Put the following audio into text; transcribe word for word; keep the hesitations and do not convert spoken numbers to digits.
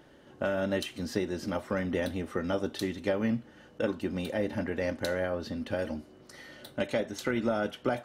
Uh, and as you can see, there's enough room down here for another two to go in. That'll give me eight hundred ampere hours in total. Okay, the three large black